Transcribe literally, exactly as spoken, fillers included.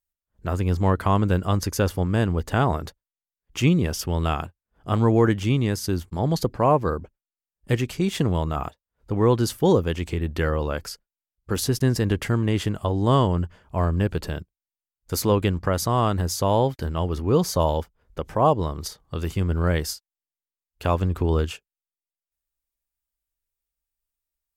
Nothing is more common than unsuccessful men with talent. Genius will not. Unrewarded genius is almost a proverb. Education will not. The world is full of educated derelicts. Persistence and determination alone are omnipotent. The slogan "Press On" has solved and always will solve the problems of the human race. Calvin Coolidge.